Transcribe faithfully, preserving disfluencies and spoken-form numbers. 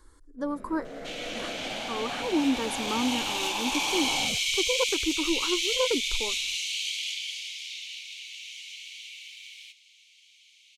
Though, of course... Oh, how one does mumble on to think, to think of the people who are really poor.